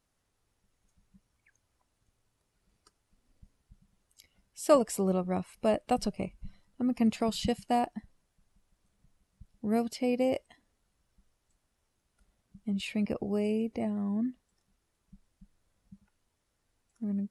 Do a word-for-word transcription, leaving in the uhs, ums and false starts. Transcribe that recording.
Still looks a little rough, but that's okay. I'm going to control shift that, rotate it, and shrink it way down. We're going to